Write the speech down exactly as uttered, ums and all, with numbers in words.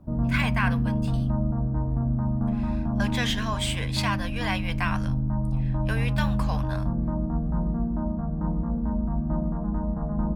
太大的问题。而这时候雪下得越来越大了，由于洞口呢